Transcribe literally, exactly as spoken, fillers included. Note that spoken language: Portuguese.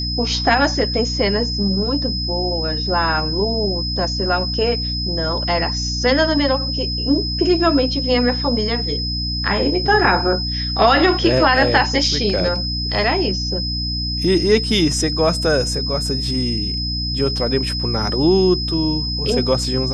Custava ser, tem cenas muito boas lá, luta, sei lá o quê. Não, era a cena do Mironco que incrivelmente vinha minha família ver. Aí me torava. Olha o que É, Clara tá é assistindo. complicado. Era isso. E, e aqui, você gosta, você gosta de, de outro anime tipo Naruto? Ou você gosta de uns